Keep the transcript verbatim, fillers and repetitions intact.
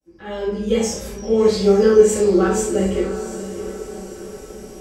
And yes, of course, journalism was like a